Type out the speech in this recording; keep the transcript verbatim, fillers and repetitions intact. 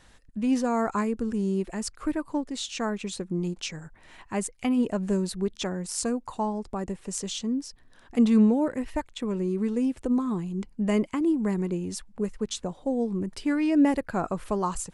These are, I believe, as critical discharges of nature as any of those which are so called by the physicians, and do more effectually relieve the mind than any remedies with which the whole materia medica of philosophy